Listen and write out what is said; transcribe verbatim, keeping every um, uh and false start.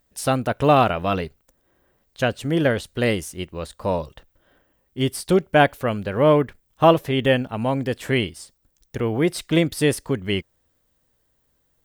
Santa Clara Valley. Judge Miller's place it was called. It stood back from the road, half hidden among the trees, through which glimpses could be